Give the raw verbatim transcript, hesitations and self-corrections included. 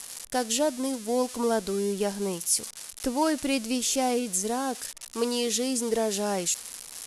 как жадный волк молодую ягнецю. Твой предвещает зрак мне жизнь дрожайш,